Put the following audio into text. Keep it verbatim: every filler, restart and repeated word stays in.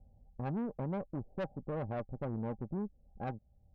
আমি এনে উচ্চ সুতৰ হাৰ থকা ঋণৰ প্ৰতি